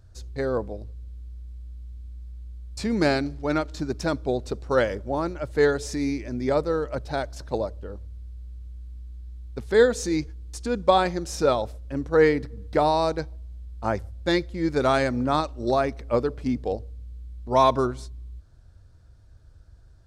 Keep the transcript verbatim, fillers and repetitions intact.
this parable. Two men went up to the temple to pray, one a Pharisee and the other a tax collector. The Pharisee stood by himself and prayed, "God, I thank you that I am not like other people, robbers,